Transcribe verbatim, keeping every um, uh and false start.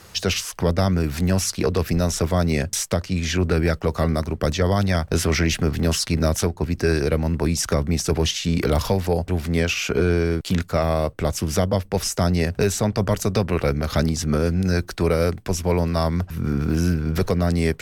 Też składamy wnioski o dofinansowanie z takich źródeł jak lokalna grupa działania. Złożyliśmy wnioski na całkowity remont boiska w miejscowości Lachowo. Również y, kilka placów zabaw powstanie. Są to bardzo dobre mechanizmy, które pozwolą nam w wykonanie